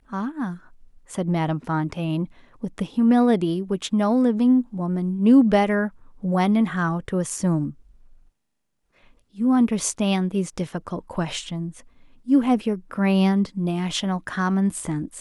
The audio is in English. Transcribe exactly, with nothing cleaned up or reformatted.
"Ah," said Madame Fontaine, with the humility which no living woman knew better when and how to assume. "You understand these difficult questions. You have your grand national common sense.